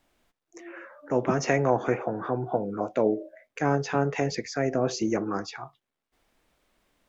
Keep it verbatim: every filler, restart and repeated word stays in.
老闆請我去紅磡鴻樂道間餐廳食西多士飲奶茶